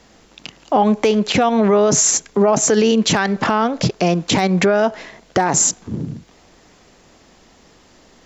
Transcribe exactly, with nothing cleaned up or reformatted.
Ong Teng Cheong Ros- Rosaline Chan Pang and Chandra Das